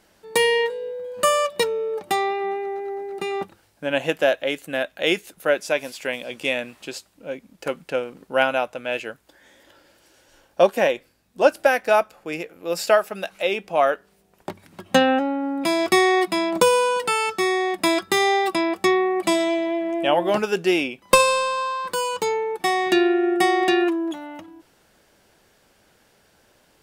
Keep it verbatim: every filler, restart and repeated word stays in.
Then I hit that eighth net, eighth fret second string again, just uh, to to round out the measure. Okay, let's back up. We let's start from the A part. Now we're going to the D.